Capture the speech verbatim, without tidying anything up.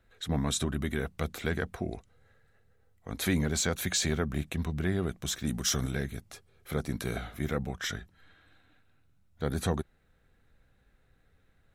som om han stod i begrepp att lägga på. Och han tvingade sig att fixera blicken på brevet på skrivbordsunderlägget för att inte virra bort sig. Det hade tagit